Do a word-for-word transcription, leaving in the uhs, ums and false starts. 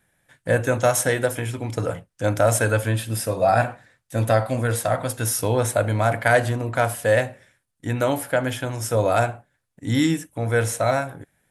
É tentar sair da frente do computador, tentar sair da frente do celular, tentar conversar com as pessoas, sabe? Marcar de ir num café e não ficar mexendo no celular e conversar.